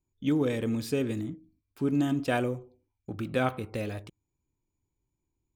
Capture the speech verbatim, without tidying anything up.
Yoweri Museveni pud nen calo obi dok i telo.